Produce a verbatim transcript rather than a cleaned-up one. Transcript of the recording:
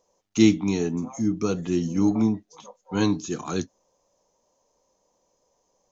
gegenüber der Jugend, wenn sie alt